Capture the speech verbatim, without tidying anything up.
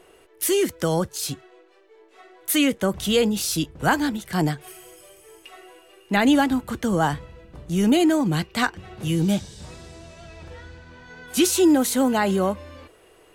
つゆと落ち、つゆと消えにし我が身かな。なにわのことは夢のまた夢。自身の生涯を